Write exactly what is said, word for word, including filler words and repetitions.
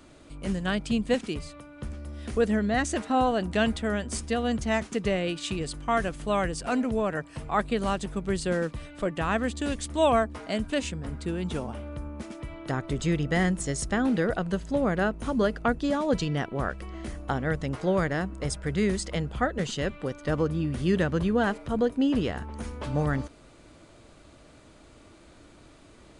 in the nineteen fifties. With her massive hull and gun turret still intact today, she is part of Florida's underwater archaeological preserve for divers to explore and fishermen to enjoy. Doctor Judy Bentz is founder of the Florida Public Archaeology Network. Unearthing Florida is produced in partnership with W U W F Public Media. More information